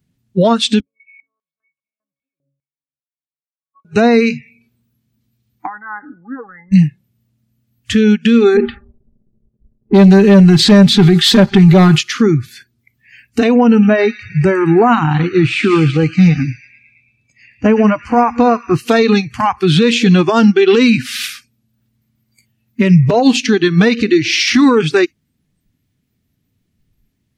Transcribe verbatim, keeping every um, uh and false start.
wants to. They are not willing to do it in the in the sense of accepting God's truth. They want to make their lie as sure as they can. They want to prop up a failing proposition of unbelief and bolster it and make it as sure as they can.